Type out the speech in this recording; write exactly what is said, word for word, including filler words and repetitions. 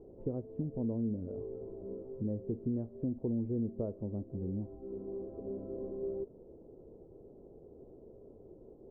respiration pendant une heure. Mais cette immersion prolongée n'est pas sans inconvénient.